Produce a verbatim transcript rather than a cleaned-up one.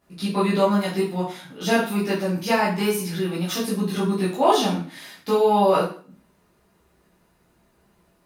Такі повідомлення, типу, жертвуйте там п'ять-десять гривень. Якщо це буде робити кожен, то